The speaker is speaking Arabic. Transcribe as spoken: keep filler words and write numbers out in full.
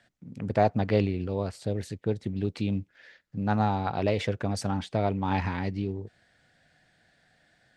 بتاعة مجالي اللي هو السايبر سيكيورتي بلو تيم، ان انا الاقي شركة مثلا اشتغل معاها عادي.